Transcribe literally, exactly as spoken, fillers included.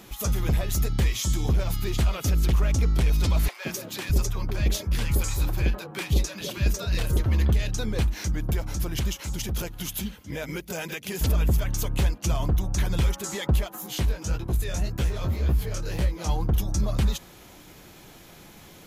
Sag mir, wen hältst du dich? Du hörst dich an, als hättest du Crack gepifft. Aber die Message ist, dass du ein Päckchen kriegst und diese fette Bitch, die deine Schwester ist. Gib mir ne Kette mit, mit der soll ich dich durch den Dreck durchziehen. Mehr Mütter in der Kiste als Werkzeughändler. Und du keine Leuchte wie ein Kerzenständer. Du bist eher hinterher wie ein Pferdehänger. Und du mach nicht